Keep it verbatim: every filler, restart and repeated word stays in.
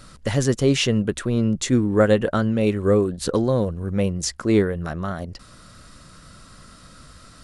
The hesitation between two rutted, unmade roads alone remains clear in my mind.